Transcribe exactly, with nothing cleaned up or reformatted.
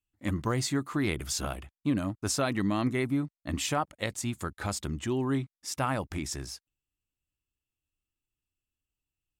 Embrace your creative side, you know, the side your mom gave you, and shop Etsy for custom jewelry, style pieces,